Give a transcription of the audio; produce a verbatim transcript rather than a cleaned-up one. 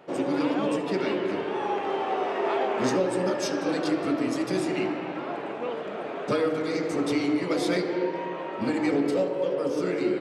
du Québec. Les joueurs du match pour l'équipe des États-Unis. Player of the game for Team U S A, le numéro trente, number thirty.